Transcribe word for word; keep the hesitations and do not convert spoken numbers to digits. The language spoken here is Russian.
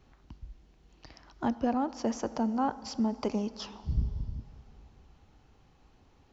операция сатана смотреть